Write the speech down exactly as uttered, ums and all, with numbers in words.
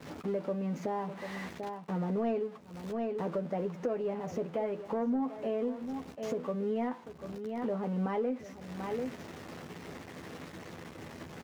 le comienza a Manuel, a Manuel a contar historias acerca de cómo él se comía los animales, animales